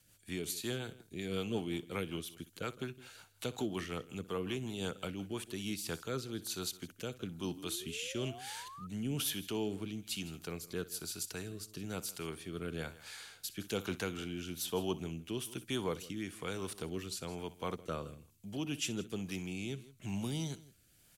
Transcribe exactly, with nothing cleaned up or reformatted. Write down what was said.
версия, новый радиоспектакль такого же направления «А любовь-то есть». Оказывается, спектакль был посвящен Дню Святого Валентина. Трансляция состоялась тринадцатого февраля. Спектакль также лежит в свободном доступе в архиве файлов того же самого портала. Будучи на пандемии, мы